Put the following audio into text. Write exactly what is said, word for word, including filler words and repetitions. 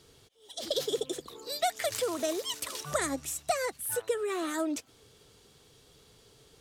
Look at all the little bugs dancing around.